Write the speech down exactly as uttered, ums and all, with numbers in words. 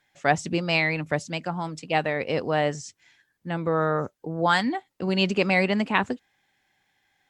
For us to be married and for us to make a home together, it was number one, we need to get married in the Catholic.